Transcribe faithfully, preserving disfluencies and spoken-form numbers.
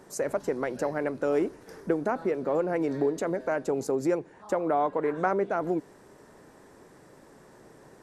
sẽ phát triển mạnh trong hai năm tới. Đồng Tháp hiện có hơn hai nghìn bốn trăm héc ta trồng sầu riêng, trong đó có đến ba mươi tám vùng